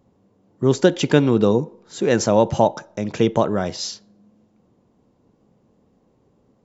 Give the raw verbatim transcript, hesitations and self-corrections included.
Roasted Chicken Noodle Sweet and Sour Pork and Claypot Rice